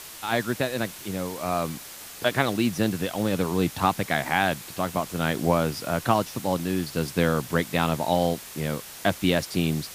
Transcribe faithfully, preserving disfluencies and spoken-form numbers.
I agree with that. And, I, you know, um, that kind of leads into the only other really topic I had to talk about tonight was uh, College Football News does their breakdown of all, you know, F B S teams